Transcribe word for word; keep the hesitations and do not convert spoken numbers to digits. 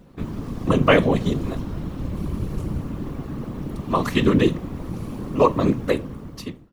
เหมือนไปหัวหินนะลองคิดดูดิรถมันติดชิบ